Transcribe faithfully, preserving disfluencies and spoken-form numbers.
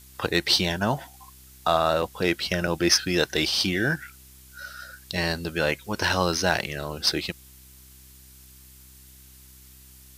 play a piano. Uh, they'll play a piano basically that they hear, and they'll be like, what the hell is that, you know, so you can